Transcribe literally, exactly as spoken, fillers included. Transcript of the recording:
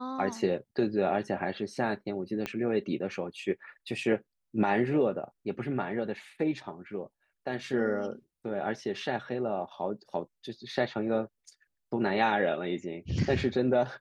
而哦，且对对，而且还是夏天，我记得是六月底的时候去，就是蛮热的，也不是蛮热的，是非常热。但是对，对，而且晒黑了好好，就是晒成一个东南亚人了已经。但是真的